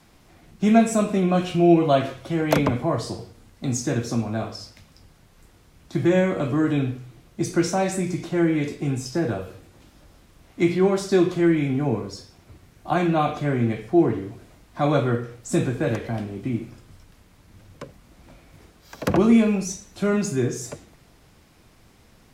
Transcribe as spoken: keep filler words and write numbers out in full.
He meant something much more like carrying a parcel instead of someone else. To bear a burden is precisely to carry it instead of. If you're still carrying yours, I'm not carrying it for you, however sympathetic I may be. Williams terms this